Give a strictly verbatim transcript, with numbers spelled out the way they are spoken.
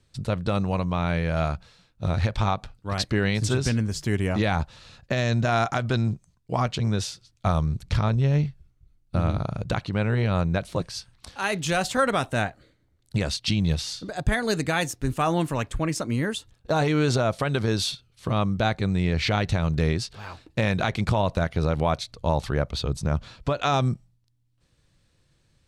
since I've done one of my uh, uh, hip hop right. experiences. Since you've been in the studio. Yeah. And uh, I've been watching this um, Kanye uh, mm-hmm. documentary on Netflix. I just heard about that. Yes, genius. Apparently the guy's been following for like twenty something years. Uh, he was a friend of his from back in the uh, Chi-Town days. Wow. And I can call it that because I've watched all three episodes now. But um,